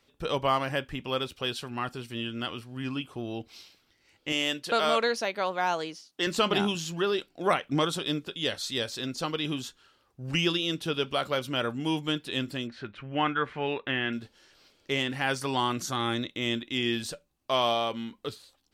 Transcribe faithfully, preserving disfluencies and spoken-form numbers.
Obama had people at his place for Martha's Vineyard, and that was really cool. And but uh, motorcycle rallies. And somebody no. who's really right, motorcycle. Th- yes, yes, and somebody who's really into the Black Lives Matter movement and thinks it's wonderful, and and has the lawn sign and is um